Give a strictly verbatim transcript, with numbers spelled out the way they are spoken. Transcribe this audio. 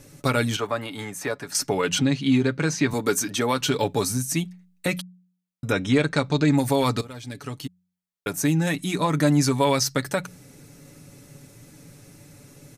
paraliżowanie inicjatyw społecznych i represje wobec działaczy opozycji, ekipa Gierka podejmowała doraźne kroki operacyjne i organizowała spektakl